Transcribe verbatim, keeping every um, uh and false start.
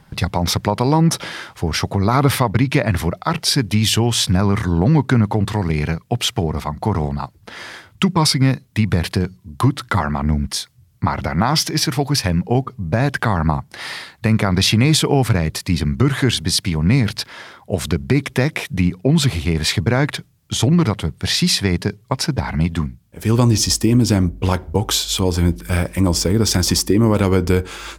Het Japanse platteland, voor chocoladefabrieken en voor artsen die zo sneller longen kunnen controleren op sporen van corona. Toepassingen die Berthe good karma noemt. Maar daarnaast is er volgens hem ook bad karma. Denk aan de Chinese overheid die zijn burgers bespioneert, of de big tech die onze gegevens gebruikt zonder dat we precies weten wat ze daarmee doen. Veel van die systemen zijn black box, zoals in het uh, Engels zeggen. Dat zijn systemen waar we de,